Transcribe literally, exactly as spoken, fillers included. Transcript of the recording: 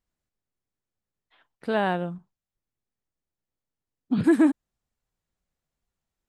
Claro.